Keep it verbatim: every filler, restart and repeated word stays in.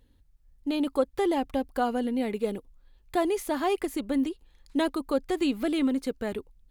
నేను కొత్త ల్యాప్టాప్ కావాలని అడిగాను, కానీ సహాయక సిబ్బంది నాకు కొత్తది ఇవ్వలేమని చెప్పారు.